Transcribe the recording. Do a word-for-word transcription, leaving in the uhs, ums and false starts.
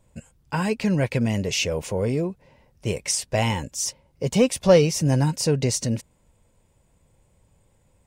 I can recommend a show for you, The Expanse. It takes place in the not-so-distant